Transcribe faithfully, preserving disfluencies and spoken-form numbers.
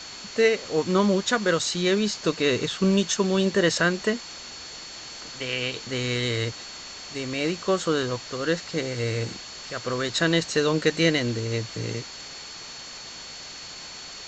Te- o no muchas, pero sí he visto que es un nicho muy interesante de, de, de médicos o de doctores que, que aprovechan este don que tienen de, de